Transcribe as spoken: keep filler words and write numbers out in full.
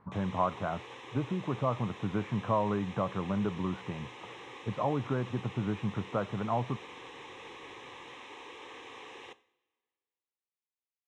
podcast. This week we're talking with a physician colleague, Doctor Linda Bluestein. It's always great to get the physician perspective and also